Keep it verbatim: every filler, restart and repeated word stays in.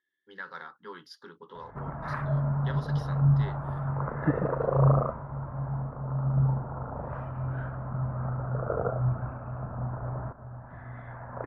見ながら料理作ることが多いんですけど、山崎さんって、